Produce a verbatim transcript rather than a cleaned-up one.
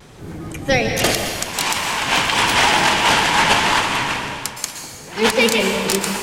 Three. I'm thinking.